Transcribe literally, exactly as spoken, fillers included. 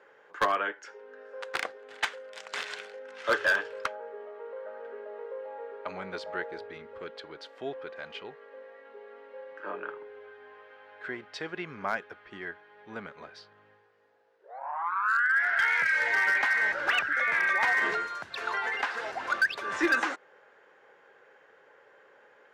product. Okay. And when this brick is being put to its full potential, oh no, creativity might appear limitless. See, this is